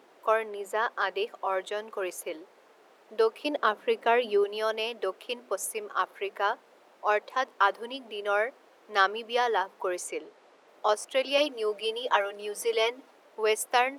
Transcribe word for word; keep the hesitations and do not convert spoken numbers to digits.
কৰ নিজা আদেশ অৰ্জন কৰিছিল। দক্ষিণ আফ্ৰিকাৰ ইউনিয়নে দক্ষিণ-পশ্চিম আফ্ৰিকা অৰ্থাৎ আধুনিক দিনৰ নামিবিয়া লাভ কৰিছিল। অষ্ট্ৰেলিয়াই নিউ গিনি আৰু নিউজিলেণ্ড, ৱেষ্টাৰ্ণ